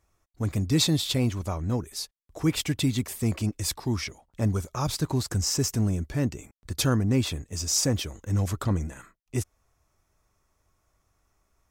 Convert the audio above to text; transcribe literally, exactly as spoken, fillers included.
When conditions change without notice, quick strategic thinking is crucial. And with obstacles consistently impending, determination is essential in overcoming them.